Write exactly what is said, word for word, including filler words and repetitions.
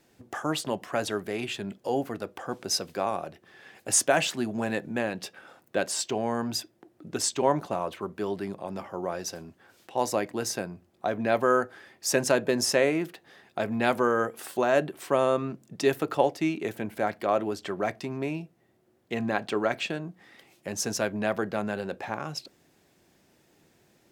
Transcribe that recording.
personal preservation over the purpose of God, especially when it meant that storms, the storm clouds were building on the horizon. Paul's like, listen, I've never, since I've been saved, I've never fled from difficulty if in fact God was directing me in that direction. And since I've never done that in the past,